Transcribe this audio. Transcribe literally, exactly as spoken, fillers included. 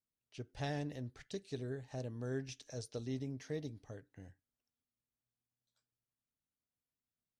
Japan in particular had emerged as the leading trading partner.